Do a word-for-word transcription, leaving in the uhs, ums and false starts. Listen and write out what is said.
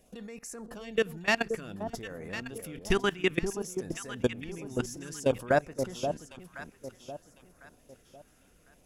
to make some kind of meta-commentary on the futility of existence and the meaninglessness of repetition.